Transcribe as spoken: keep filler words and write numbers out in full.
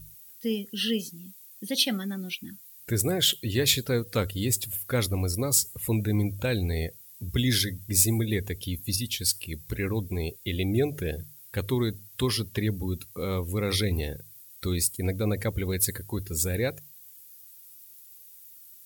ты жизни? Зачем она нужна? Ты знаешь, я считаю так, есть в каждом из нас фундаментальные, ближе к Земле такие физические, природные элементы, которые тоже требуют э, выражения. То есть иногда накапливается какой-то заряд,